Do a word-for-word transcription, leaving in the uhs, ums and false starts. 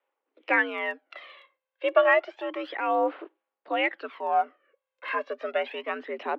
Daniel, wie bereitest du dich auf Projekte vor? Hast du zum Beispiel ganz viel Tabs